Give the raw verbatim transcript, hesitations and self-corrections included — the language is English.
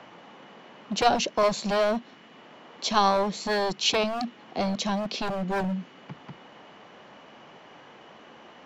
George Osler, Chao Tzee Cheng, and Chan Kim Boon.